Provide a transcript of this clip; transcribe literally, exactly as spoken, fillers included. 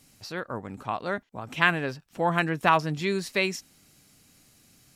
Erwin Kotler, while Canada's four hundred thousand Jews face